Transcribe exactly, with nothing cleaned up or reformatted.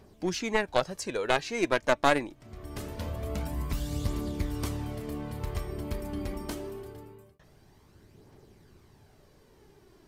পুষিয়ে নেওয়ার কথা ছিল রাশিয়া, এবার তা পারেনি।